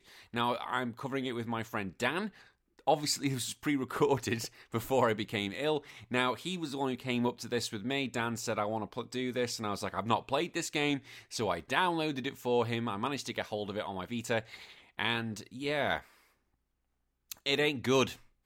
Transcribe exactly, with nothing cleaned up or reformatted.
Now, I'm covering it with my friend Dan. Obviously, this was pre-recorded before I became ill. Now, he was the one who came up to this with me. Dan said, I want to do this. And I was like, I've not played this game. So I downloaded it for him. I managed to get hold of it on my Vita. And yeah, it ain't good.